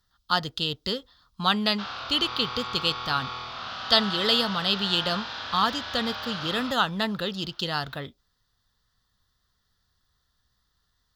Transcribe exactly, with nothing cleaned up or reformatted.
அது கேட்டு மன்னன் திடுக்கிட்டு திகைத்தான். தன் இளைய மனைவியிடம் ஆதித்தனுக்கு இரண்டு அண்ணன்கள் இருக்கிறார்கள்.